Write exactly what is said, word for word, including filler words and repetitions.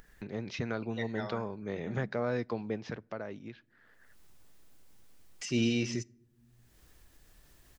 en, si en algún momento me, me acaba de convencer para ir. Sí, sí.